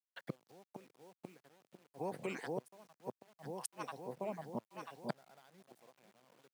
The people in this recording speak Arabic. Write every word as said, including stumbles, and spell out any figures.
هو كل هو كل هو كل هو طبعا هو طبعا هو طبعا هو انا انا عنيد بصراحه، يعني انا اقول لك